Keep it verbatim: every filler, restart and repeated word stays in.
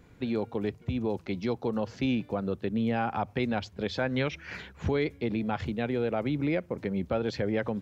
colectivo que yo conocí cuando tenía apenas tres años fue el Imaginario de la Biblia, porque mi padre se había comprado